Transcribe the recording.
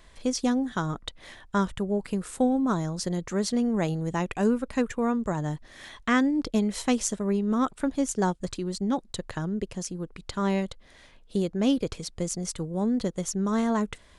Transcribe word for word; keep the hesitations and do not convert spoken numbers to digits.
his young heart after walking four miles in a drizzling rain without overcoat or umbrella, and in face of a remark from his love that he was not to come because he would be tired, he had made it his business to wander this mile out